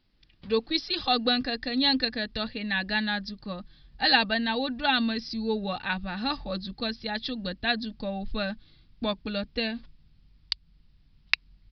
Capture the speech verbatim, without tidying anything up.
Ɖokuisixɔgbeŋkeke nye ŋkeke tɔxɛ na Ghana dukɔ, elabena woɖo ame siwo wɔ aʋa hexɔ dukɔ sia tso gbetadukɔwo ƒe kpɔkplɔ te.